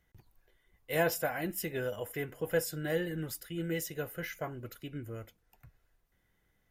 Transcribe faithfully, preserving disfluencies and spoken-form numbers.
Er ist der einzige, auf dem professionell industriemäßiger Fischfang betrieben wird.